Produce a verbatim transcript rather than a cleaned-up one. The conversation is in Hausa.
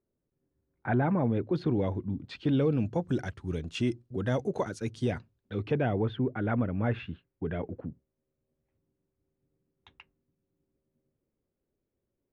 Alama mai kusurwa huɗu cikin launin purple a Turance, guda uku a tsakiya, ɗauke da wasu alamar mashi guda uku.